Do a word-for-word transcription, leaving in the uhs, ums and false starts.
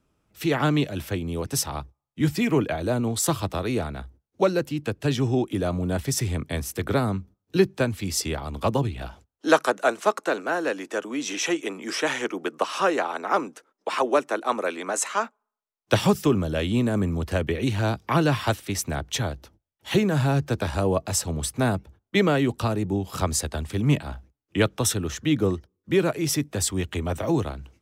في عام ألفين وتسعة يثير الإعلان سخط ريانا، والتي تتجه إلى منافسهم إنستغرام للتنفيس عن غضبها. لقد أنفقت المال لترويج شيء يشهر بالضحايا عن عمد وحولت الأمر لمزحة؟ تحث الملايين من متابعيها على حذف سناب شات. حينها تتهاوى أسهم سناب بما يقارب خمسة في المئة. يتصل شبيغل برئيس التسويق مذعوراً: